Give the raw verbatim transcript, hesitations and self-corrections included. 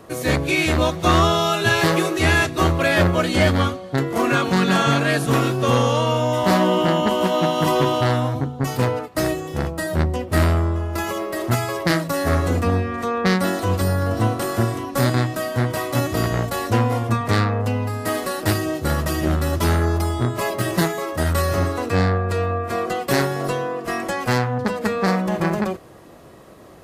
Se equivocó la que un día compré por yegua, una mula resultó.